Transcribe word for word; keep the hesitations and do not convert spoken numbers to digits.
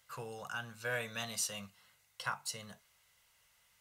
cool and very menacing Captain